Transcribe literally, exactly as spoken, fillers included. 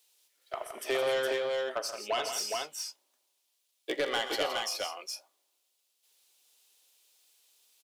Jonathan Taylor, Taylor, Carson Wentz, Wentz. They get Mac Jones.